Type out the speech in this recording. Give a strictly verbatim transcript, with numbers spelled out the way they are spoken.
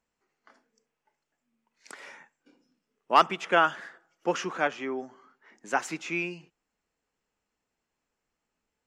Lampička, pošucháš ju, zasičí